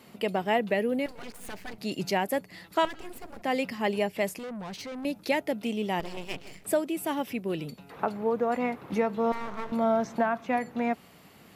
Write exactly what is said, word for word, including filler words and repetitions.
के बगैर बैरून मुल्क सफर की इजाजत, ख़वातीन से मुतालिक हालिया फैसले माशरे में क्या तब्दीली ला रहे हैं? सऊदी सहाफ़ी बोली, अब वो दौर है जब हम स्नैपचैट में